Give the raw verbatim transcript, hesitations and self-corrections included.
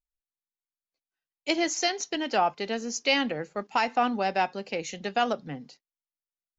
It has since been adopted as a standard for Python web application development.